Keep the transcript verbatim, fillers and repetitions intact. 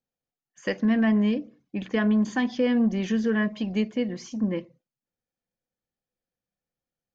Cette même année, il termine cinquième des Jeux olympiques d'été de Sydney.